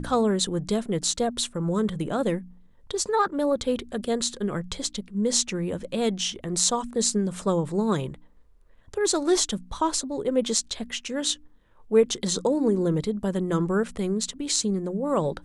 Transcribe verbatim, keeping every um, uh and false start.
colors with definite steps from one to the other, does not militate against an artistic mystery of edge and softness in the flow of line. There is a list of possible images textures, which is only limited by the number of things to be seen in the world.